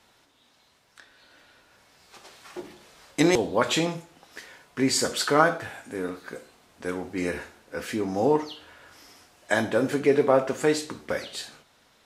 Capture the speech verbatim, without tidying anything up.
In for watching, please subscribe. There, there will be a, a few more. And don't forget about the Facebook page.